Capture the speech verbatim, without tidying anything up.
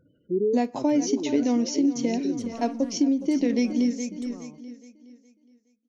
La croix est située dans le cimetière, à proximité de l'église.